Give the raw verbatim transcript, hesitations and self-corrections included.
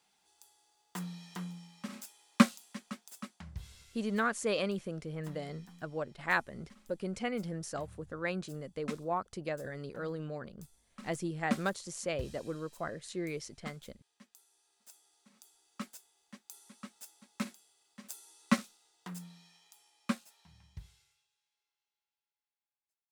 He did not say anything to him then of what had happened, but contented himself with arranging that they would walk together in the early morning, as he had much to say that would require serious attention.